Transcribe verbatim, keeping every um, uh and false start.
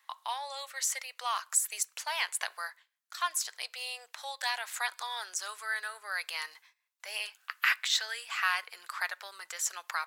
all over city blocks, these plants that were constantly being pulled out of front lawns over and over again, they actually had incredible medicinal properties.